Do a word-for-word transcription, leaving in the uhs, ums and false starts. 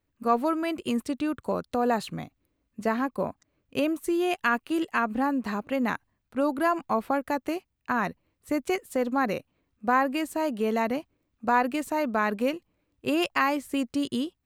government institute ᱠᱚ ᱛᱚᱞᱟᱥ ᱢᱮ ᱡᱟᱦᱟᱠᱚ ᱮᱢᱥᱤᱮ ᱟᱹᱠᱤᱞ ᱟᱵᱷᱨᱟᱱ ᱫᱷᱟᱯ ᱨᱮᱱᱟᱜ ᱯᱨᱳᱜᱨᱟᱢ ᱚᱯᱷᱟᱨ ᱠᱟᱛᱮ ᱟᱨ ᱥᱮᱪᱮᱫ ᱥᱮᱨᱢᱟᱨᱮ ᱵᱟᱨᱜᱮᱥᱟᱭ ᱜᱮᱞᱟᱨᱮ ᱼᱵᱟᱨᱜᱮᱥᱟᱭ ᱵᱟᱨᱜᱮᱞ ᱮ ᱟᱭ ᱥᱤ ᱴᱤ ᱤ